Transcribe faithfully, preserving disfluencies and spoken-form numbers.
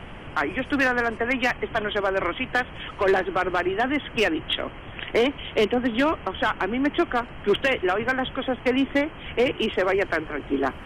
Ah, yo estuviera delante de ella, esta no se va de rositas con las barbaridades que ha dicho, ¿eh? Entonces yo, o sea, a mí me choca que usted la oiga las cosas que dice, ¿eh? Y se vaya tan tranquila.